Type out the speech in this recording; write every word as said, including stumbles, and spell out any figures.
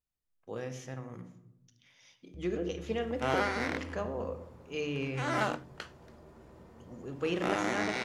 Puede ser. mm. Yo creo que finalmente, al fin y al cabo, eh, puede ir relacionado